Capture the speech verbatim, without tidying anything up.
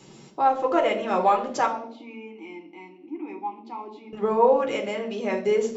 Oh, I forgot their name ah Wang Zhao Jun and and you know where Wang Zhao Jun Road and then we have this